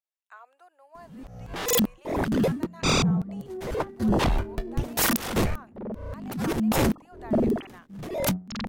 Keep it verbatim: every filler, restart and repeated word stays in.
ᱟᱢ ᱫᱚ ᱱᱚᱣᱟ ᱨᱤᱯᱳᱨᱴ ᱠᱟᱹᱣᱰᱤ